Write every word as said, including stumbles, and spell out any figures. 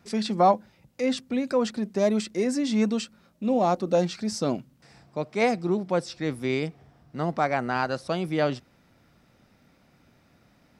O festival explica os critérios exigidos no ato da inscrição. Qualquer grupo pode se inscrever, não pagar nada, só enviar os